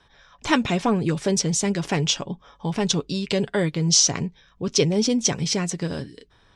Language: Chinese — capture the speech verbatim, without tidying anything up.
碳排放有分成三个范畴，范畴一跟二跟三，我简单先讲一下这个